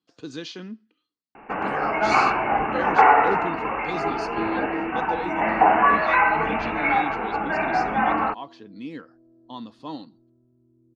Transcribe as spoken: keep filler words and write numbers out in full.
position. The Bears, the Bears are open for business, man. But the, you know, the general manager is, he's going to sound like an auctioneer on the phone.